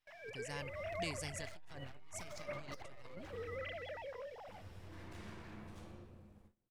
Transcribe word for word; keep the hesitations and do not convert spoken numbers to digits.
thời gian để giành giật thị phần xe chạy nhiên liệu truyền thống.